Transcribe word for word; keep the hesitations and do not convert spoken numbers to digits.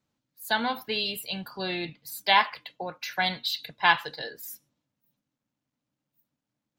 Some of these include stacked or trench capacitors.